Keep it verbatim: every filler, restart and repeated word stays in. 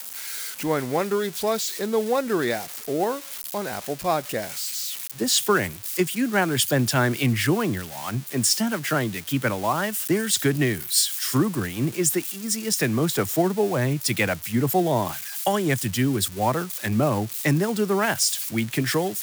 Join Wondery Plus in the Wondery app or on Apple Podcasts. This spring, if you'd rather spend time enjoying your lawn instead of trying to keep it alive, there's good news. TruGreen is the easiest and most affordable way to get a beautiful lawn. All you have to do is water and mow, and they'll do the rest. Weed control,